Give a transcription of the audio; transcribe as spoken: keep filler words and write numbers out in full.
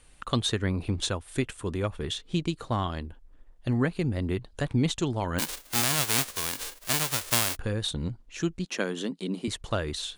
Considering himself fit for the office, he declined and recommended that Mister Lawrence, a man of influence and of a fine person, should be chosen in his place.